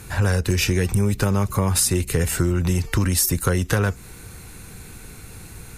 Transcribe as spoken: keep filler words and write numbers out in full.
lehetőséget nyújtanak a székelyföldi turisztikai telep